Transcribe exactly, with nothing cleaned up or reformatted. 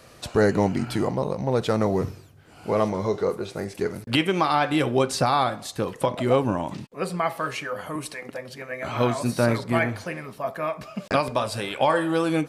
spread gonna be too. I'm gonna, I'm gonna let y'all know what what I'm gonna hook up this Thanksgiving. Give him an idea what sides to fuck you over on. Well, this is my first year hosting Thanksgiving at my hosting house, Thanksgiving, so probably cleaning the fuck up. I was about to say, are you really gonna